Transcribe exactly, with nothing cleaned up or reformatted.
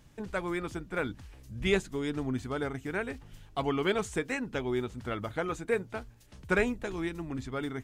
treinta gobiernos central, diez gobiernos municipales regionales, a por lo menos setenta gobiernos central, bajarlo a setenta, treinta gobiernos municipales y